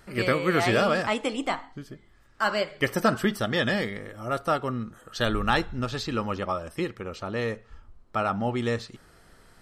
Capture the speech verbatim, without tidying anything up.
Que tengo curiosidad, vaya. Hay telita. Sí, sí. A ver. Que este está en Switch también, ¿eh? Ahora está con... O sea, Lunite, no sé si lo hemos llegado a decir, pero sale para móviles.